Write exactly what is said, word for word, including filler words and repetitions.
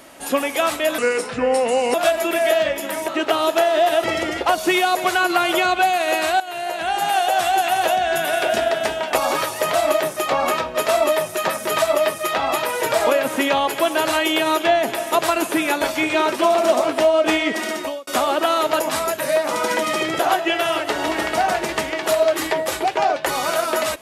सुनगा मिल तुर के जदावे असी अपना लाइया वे असी अपना लाइया वे अमरसियां लगिया जोर जोरी तारा